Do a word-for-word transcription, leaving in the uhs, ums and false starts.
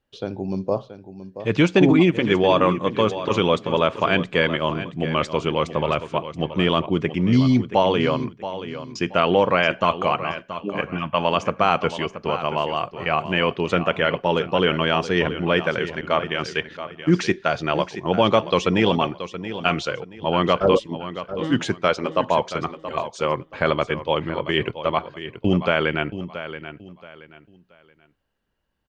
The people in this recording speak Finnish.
sen kummempaa. Sen kummempaa. Et just niin kuin Infinity War on, on tos, tosi loistava leffa, Endgame on mun mielestä tosi loistava leffa, mutta niillä on kuitenkin niin paljon sitä lorea takana, että ne on tavallaan sitä päätösjuttua tavallaan, ja ne joutuu sen takia aika paljon, paljon nojaan siihen, mulla itselle just niin Guardiansi yksittäisenä elokuvana. Mä voin katsoa sen ilman M C U, mä voin katsoa sen yksittäisenä tapauksena, ja se on helvetin toimiva, viihdyttävä, tunteellinen,